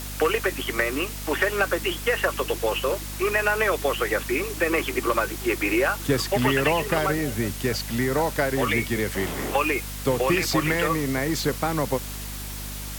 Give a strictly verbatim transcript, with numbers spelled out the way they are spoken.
πολύ πετυχημένη, που θέλει να πετύχει και σε αυτό το πόστο. Είναι ένα νέο πόστο για αυτή, δεν έχει διπλωματική εμπειρία. Και σκληρό καρύδι, και σκληρό καρύδι, κύριε φίλε. Πολύ. Το πολύ, τι πολύ, σημαίνει το... να είσαι πάνω από